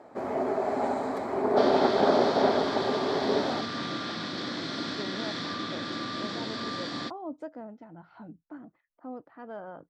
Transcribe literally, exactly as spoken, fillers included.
哦，这个人讲的很棒，他他的